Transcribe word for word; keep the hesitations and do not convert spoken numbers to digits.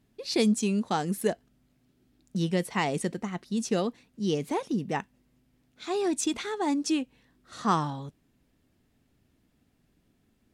深金黄色。一个彩色的大皮球也在里边，还有其他玩具，好